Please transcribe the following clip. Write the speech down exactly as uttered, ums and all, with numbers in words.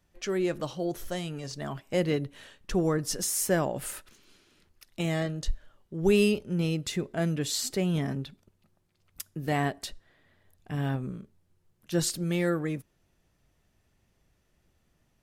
trajectory of the whole thing is now headed towards self. And we need to understand that um, just mere re-